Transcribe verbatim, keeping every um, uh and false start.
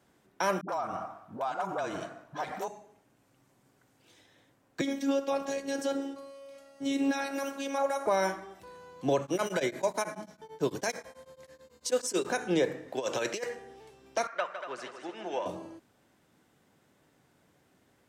an toàn và đong đầy hạnh phúc. Kính thưa toàn thể nhân dân, nhìn hai năm Quý Mão đã qua, một năm đầy khó khăn, thử thách. Trước sự khắc nghiệt của thời tiết, tác động của dịch cúm mùa,